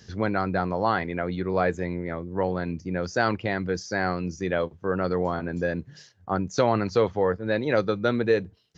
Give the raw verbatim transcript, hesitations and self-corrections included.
just went on down the line, you know, utilizing, you know, Roland, you know, sound canvas sounds, you know, for another one, and then on so on and so forth. And then, you know, the limited